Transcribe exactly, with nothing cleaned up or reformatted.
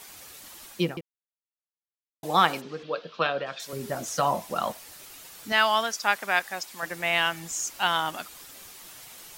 you know, aligned with what the cloud actually does solve well. Now, all this talk about customer demands, um,